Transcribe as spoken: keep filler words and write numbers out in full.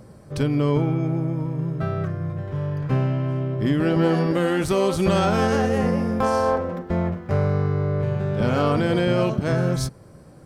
to know. He remembers those nights down in El Paso.